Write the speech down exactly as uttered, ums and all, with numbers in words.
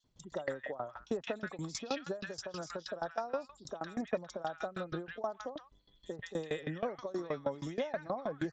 chica adecuada. Sí, están en comisión, ya empezaron a ser tratados y también estamos tratando en Río Cuarto este, el nuevo código de movilidad, ¿no? El